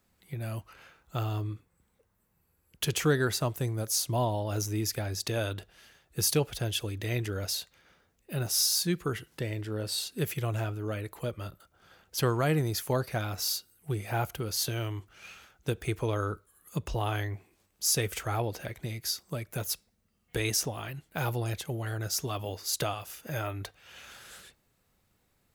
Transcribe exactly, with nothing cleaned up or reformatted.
you know, um, to trigger something that's small, as these guys did, is still potentially dangerous, and a super dangerous if you don't have the right equipment. So we're writing these forecasts. We have to assume that people are applying safe travel techniques. Like, that's baseline avalanche awareness level stuff. And